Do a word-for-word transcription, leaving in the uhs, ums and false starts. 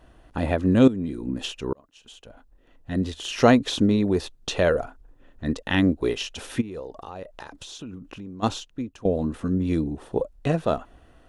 I have known you, Mister Rochester, and it strikes me with terror and anguish to feel I absolutely must be torn from you for ever.